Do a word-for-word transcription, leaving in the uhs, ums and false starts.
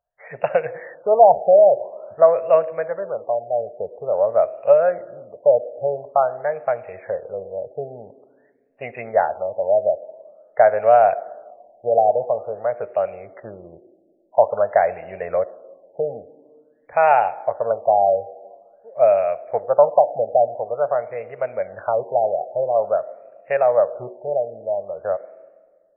ก็แบบโอ้เราเรามันจะไม่เหมือนตอนเราเด็กที่แบบว่าแบบเอ้ยเปิดเพลงฟังนั่งฟังเฉยๆอะไรเงี้ยซึ่งจริงๆอยากเนาะแต่ว่าแบบกลายเป็นว่าเวลาได้ฟังเพลงมากสุดตอนนี้คือออกกำลังกายหรืออยู่ในรถซึ่งถ้าออกกำลังกายเอ่อผมก็ต้องตอบเหมือนกันผมก็จะฟังเพลงที่มันเหมือนไฮป์เราอ่ะให้เราแบบให้เราแบบคึกให้เรามีแรงหน่อยครับ